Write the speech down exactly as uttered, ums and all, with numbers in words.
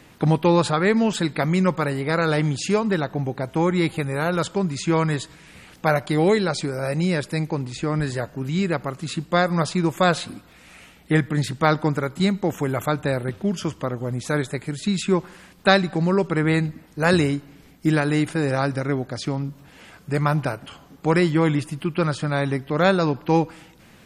Como todos sabemos, el camino para llegar a la emisión de la convocatoria y generar las condiciones para que hoy la ciudadanía esté en condiciones de acudir a participar no ha sido fácil. El principal contratiempo fue la falta de recursos para organizar este ejercicio, tal y como lo prevén la ley y la Ley Federal de Revocación de Mandato. Por ello, el Instituto Nacional Electoral adoptó